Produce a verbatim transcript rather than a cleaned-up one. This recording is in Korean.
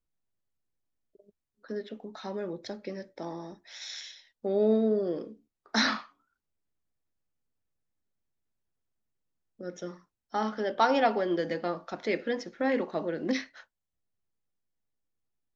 근데 조금 감을 못 잡긴 했다. 오, 맞아. 아, 근데 빵이라고 했는데 내가 갑자기 프렌치 프라이로 가버렸네.